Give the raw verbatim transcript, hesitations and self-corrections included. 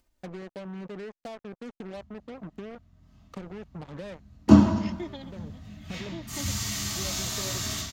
अभी तो नहीं तो रेस स्टार्ट होती है शुरुआत में तो जो खरगोश भागा है मतलब